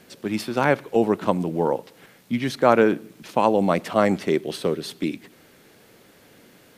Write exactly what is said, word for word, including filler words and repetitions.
But he says, I have overcome the world. You just got to follow my timetable, so to speak.